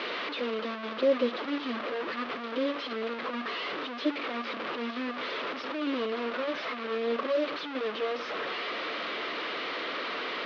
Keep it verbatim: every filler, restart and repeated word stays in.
जो देखने हेतु आप मेरे चैनल को विजिट कर सकते हैं। उसमें मैंने बहुत सारे गोल्ड की वीडियोस